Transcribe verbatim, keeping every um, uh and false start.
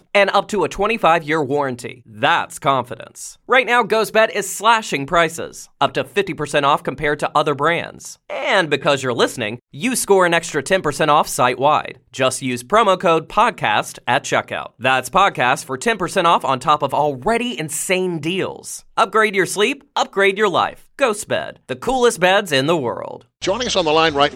and up to a twenty-five year warranty. That's confidence. Right now, GhostBed is slashing prices, up to fifty percent off compared to other brands. And because you're listening, you score an extra ten percent off site-wide. Just use promo code PODCAST at checkout. That's podcast for ten percent off on top of already insane deals. Upgrade your sleep, upgrade your life. GhostBed, the coolest beds in the world. Joining us on the line right